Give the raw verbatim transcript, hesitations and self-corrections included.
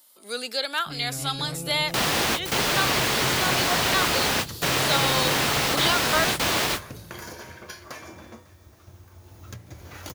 really good at mountain. There's some ones that you just don't be working out with. So when you're first